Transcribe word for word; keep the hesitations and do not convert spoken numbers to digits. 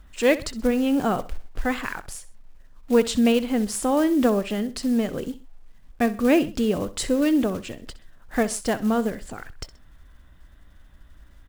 strict bringing up, perhaps, which made him so indulgent to Milly, a great deal too indulgent, her stepmother thought.